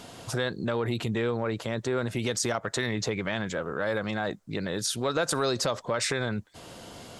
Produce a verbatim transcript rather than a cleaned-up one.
confident, know what he can do and what he can't do, and if he gets the opportunity to take advantage of it, right? I mean, I you know, it's well, that's a really tough question, and